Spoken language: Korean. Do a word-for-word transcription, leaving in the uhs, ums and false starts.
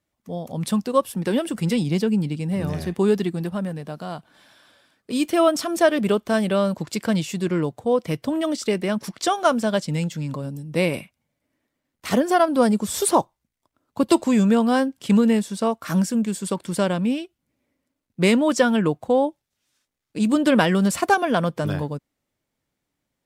뭐 엄청 뜨겁습니다. 왜냐하면 좀 굉장히 이례적인 일이긴 해요. 네. 저희 보여드리고 있는데 화면에다가 이태원 참사를 비롯한 이런 굵직한 이슈들을 놓고 대통령실에 대한 국정감사가 진행 중인 거였는데 다른 사람도 아니고 수석, 그것도 그 유명한 김은혜 수석, 강승규 수석 두 사람이 메모장을 놓고 이분들 말로는 사담을 나눴다는 네. 거거든요.